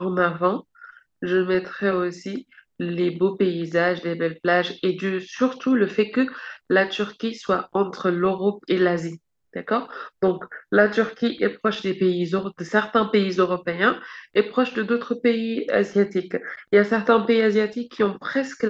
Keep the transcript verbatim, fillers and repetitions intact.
En avant, je mettrais aussi les beaux paysages, les belles plages et du- surtout le fait que la Turquie soit entre l'Europe et l'Asie. D'accord? Donc, la Turquie est proche des pays, euro- de certains pays européens et proche de d'autres pays asiatiques. Il y a certains pays asiatiques qui ont presque